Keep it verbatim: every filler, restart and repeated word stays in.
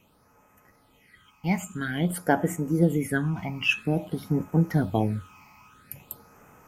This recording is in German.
Erstmals gab es in dieser Saison einen sportlichen Unterbau.